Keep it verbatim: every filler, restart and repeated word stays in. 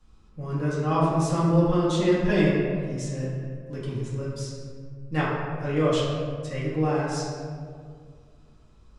"One doesn't often stumble upon champagne," he said, licking his lips. "Now, Alyosha, take a glass."